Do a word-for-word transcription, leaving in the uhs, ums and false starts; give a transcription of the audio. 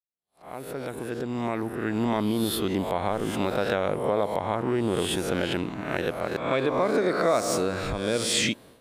Altfel, dacă vedem numai lucruri, numai minusul din paharul, jumătatea goală a paharului, nu reușim să mergem mai departe. Mai departe de casă am mers și